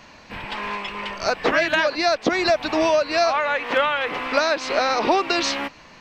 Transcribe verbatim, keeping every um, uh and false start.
Uh, three left. Wall, yeah, three left of the wall, yeah. All right, all right. Flash, uh, Hundred.